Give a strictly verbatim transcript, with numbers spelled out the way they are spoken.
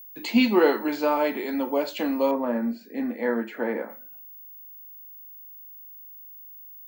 The Tigre reside in the western lowlands in Eritrea.